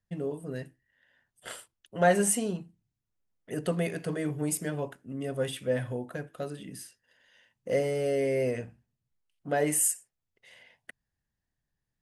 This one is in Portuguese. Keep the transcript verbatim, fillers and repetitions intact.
de novo, né? Mas assim, eu tô meio, eu tô meio ruim se minha, vo- minha voz estiver rouca, é por causa disso. É, mas